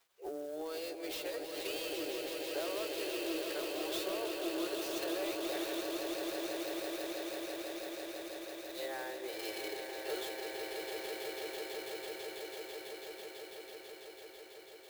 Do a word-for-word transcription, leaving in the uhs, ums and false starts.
ومش عارف فيه ده راجل كان مصاب ولسه راجع، يعني